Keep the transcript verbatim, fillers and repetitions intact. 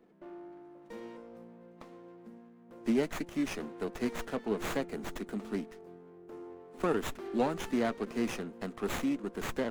The execution though takes a couple of seconds to complete. First, launch the application and proceed with the steps